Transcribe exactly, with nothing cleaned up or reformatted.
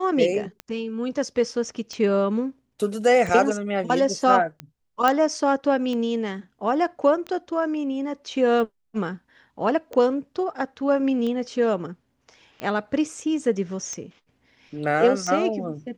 amiga, Sei. tem muitas pessoas que te amam. Tudo dá errado Pensa, na minha olha vida, só, sabe? olha só a tua menina. Olha quanto a tua menina te ama. Olha quanto a tua menina te ama. Ela precisa de você. Eu Não, sei que não, você